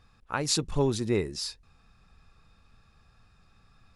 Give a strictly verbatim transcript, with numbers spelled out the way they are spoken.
I suppose it is.